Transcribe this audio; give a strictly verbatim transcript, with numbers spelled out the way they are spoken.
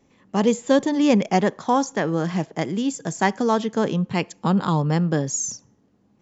but it's certainly an added cost that will have at least a psychological impact on our members